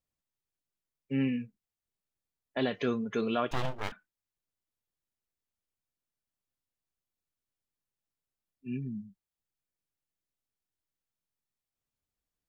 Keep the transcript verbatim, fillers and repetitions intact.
Ừm. Đây là trường trường lo cho luôn hả? Ừm.